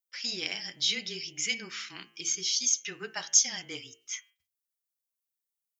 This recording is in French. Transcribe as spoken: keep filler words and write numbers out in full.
Prière, Dieu guérit Xénophon et ses fils purent repartir à Bérite.